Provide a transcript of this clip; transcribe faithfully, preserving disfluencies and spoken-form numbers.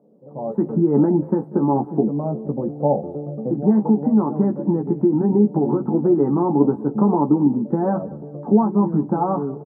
Ce qui est manifestement faux. Et bien qu'aucune enquête n'ait été menée pour retrouver les membres de ce commando militaire, trois ans plus tard,